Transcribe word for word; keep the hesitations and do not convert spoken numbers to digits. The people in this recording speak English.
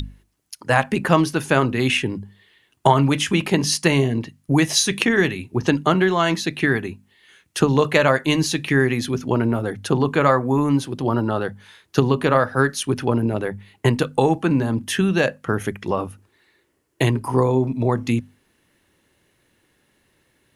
That becomes the foundation on which we can stand with security, with an underlying security, to look at our insecurities with one another, to look at our wounds with one another, to look at our hurts with one another, and to open them to that perfect love and grow more deep.